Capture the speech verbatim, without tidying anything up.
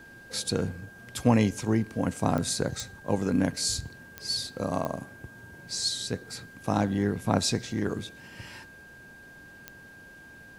to twenty-three point five six over the next uh, six, five years, five, six years.